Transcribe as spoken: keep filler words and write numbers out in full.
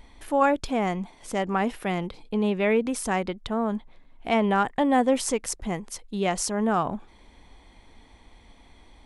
"Four ten," said my friend in a very decided tone, "and not another sixpence, yes or no?"